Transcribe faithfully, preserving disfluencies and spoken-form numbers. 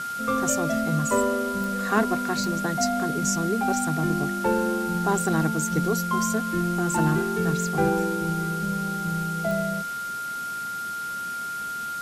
tasodif emas. Har bir qarshimizdan chiqqan insonning bir sababi bor. Ba'zilari bizga do'st bo'lsa, ba'zilari dars bo'ladi.